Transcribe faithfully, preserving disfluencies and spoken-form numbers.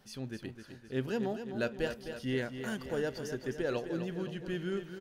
d'épée. Et vraiment, la perque qui est incroyable sur cette épée. Alors au niveau du P V E,